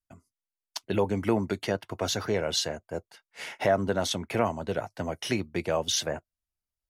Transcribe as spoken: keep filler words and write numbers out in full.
Det låg en blombukett på passagerarsätet. Händerna som kramade ratten var klibbiga av svett.